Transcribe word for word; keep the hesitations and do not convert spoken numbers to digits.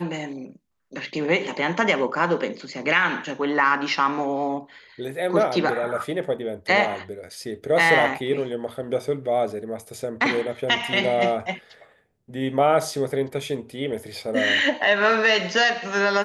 Beh, perché la pianta di avocado penso sia grande, cioè quella diciamo Le- È un albero, alla coltiva. fine poi diventa un Eh, albero, eh, sì, però sarà che io non gli ho mai cambiato il vaso, è rimasta sempre una piantina eh. di massimo trenta centimetri, sarà. Eh, vabbè, certo, se la